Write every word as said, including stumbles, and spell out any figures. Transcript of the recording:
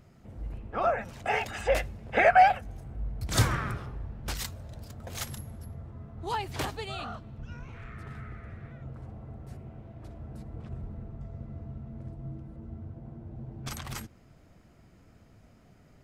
You're in deep shit. Hear me? What is happening?